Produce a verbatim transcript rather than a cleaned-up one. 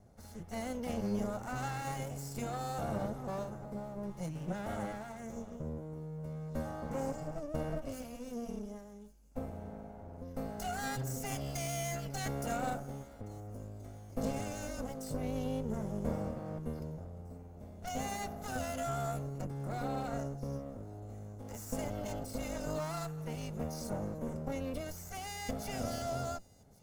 And in your eyes, you're in mine. Dancing in the dark, you between my arms, barefoot on the grass, listening to our favorite song. When you said you